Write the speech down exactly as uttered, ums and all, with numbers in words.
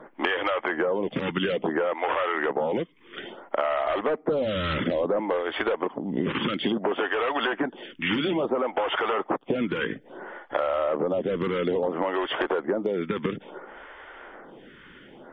mehnatiga, uni qobiliyatiga, muharrirga bog'liq. Albatta, odam ichida bir xursandchilik bo'lsa kerak, lekin juda masalan boshqalar kutganday, bunaqa bir osmonga uchib ketadigan tarzda bir